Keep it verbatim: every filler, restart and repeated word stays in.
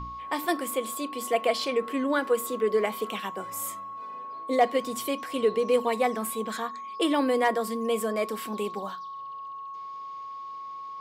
afin que celle-ci puisse la cacher le plus loin possible de la fée Carabosse. La petite fée prit le bébé royal dans ses bras et l'emmena dans une maisonnette au fond des bois.